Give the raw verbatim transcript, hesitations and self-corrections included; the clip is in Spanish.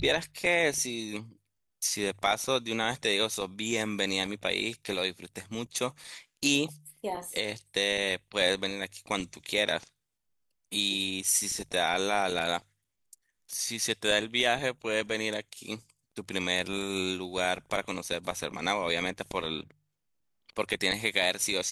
Vieras que si, si de paso de una vez te digo, sos bienvenida a mi país, que lo disfrutes mucho y Gracias. este puedes venir aquí cuando tú quieras. Y si se te da la, la, la- si se te da el viaje, puedes venir aquí. Tu primer lugar para conocer va a ser Managua, obviamente por el, porque tienes que caer sí o sí.